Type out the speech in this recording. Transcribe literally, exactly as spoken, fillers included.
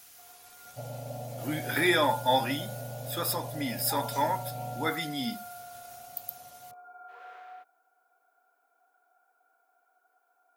Rue Réan Henri, soixante mille cent trente Wavigny